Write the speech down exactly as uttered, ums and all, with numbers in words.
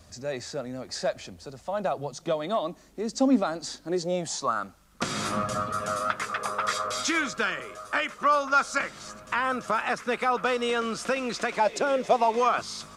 Today is certainly no exception. So to find out what's going on, here's Tommy Vance and his news slam. Tuesday, April the sixth. And for ethnic Albanians, things take a turn for the worse.